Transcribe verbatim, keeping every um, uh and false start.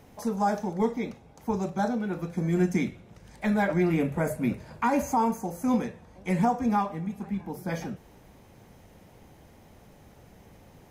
of life were working for the betterment of the community, and that really impressed me. I found fulfillment in helping out in Meet the People session.